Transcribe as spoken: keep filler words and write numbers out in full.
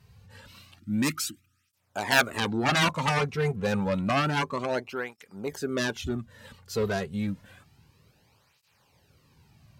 Mix, uh, have have one alcoholic drink, then one non-alcoholic drink. Mix and match them so that you